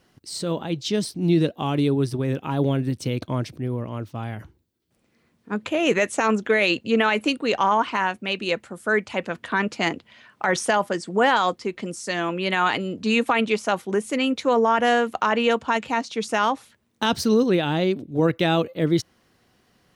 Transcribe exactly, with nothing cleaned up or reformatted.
So I just knew that audio was the way that I wanted to take Entrepreneur on Fire. Okay, that sounds great. You know, I think we all have maybe a preferred type of content ourselves as well to consume, you know, and do you find yourself listening to a lot of audio podcasts yourself? Absolutely. I work out every